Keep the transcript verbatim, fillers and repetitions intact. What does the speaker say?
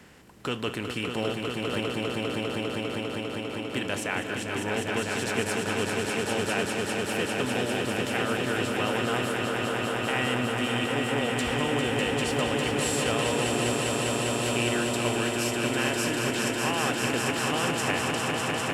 good-looking people, be the best actors in the world. Let's just get some good people that fit the mold of the characters well enough. And the overall tone of it just felt like it was so catered towards the masses, which is odd because the content